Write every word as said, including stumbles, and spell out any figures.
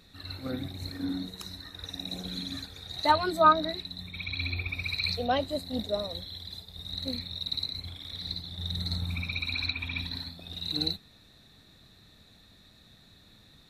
That one's longer. It might just be drawn. Hmm. Hmm.